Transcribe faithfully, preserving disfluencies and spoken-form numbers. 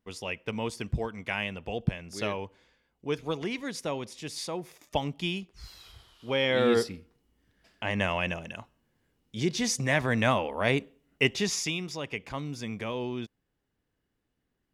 was like the most important guy in the bullpen. Weird. So with relievers, though, it's just so funky where Easy. I know, I know, I know. You just never know, right? It just seems like it comes and goes.